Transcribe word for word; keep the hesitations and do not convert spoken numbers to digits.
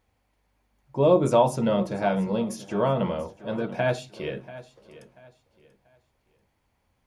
Globe is also known to having links to Geronimo and the Apache Kid.